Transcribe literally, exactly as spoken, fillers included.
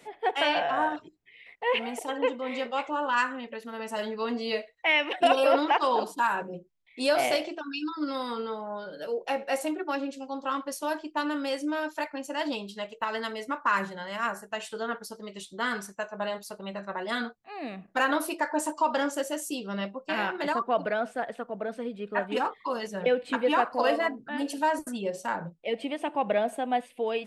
É, ah, mensagem de bom dia, bota o alarme pra te mandar mensagem de bom dia. É, E aí eu não tô, sabe? E eu sei é, que também no, no, no- é, é sempre bom a gente encontrar uma pessoa que tá na mesma frequência da gente, né? Que tá ali na mesma página, né? Ah, você tá estudando, a pessoa também tá estudando, você tá trabalhando, a pessoa também tá trabalhando, hum. pra não ficar com essa cobrança excessiva, né? Porque é a Ah, melhor, essa cobrança, essa cobrança é a ridícula, viu? pior coisa. Eu A tive essa pior co... coisa é a é, mente vazia, sabe? eu tive essa cobrança, mas foi